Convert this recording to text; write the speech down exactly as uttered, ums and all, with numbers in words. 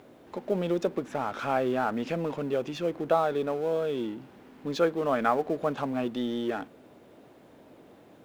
ก็กูไม่รู้จะปรึกษาใครอ่ะมีแค่มึงคนเดียวที่ช่วยกูได้เลยนะเว้ยมึงช่วยกูหน่อยนะว่ากูควรทำไงดีอ่ะ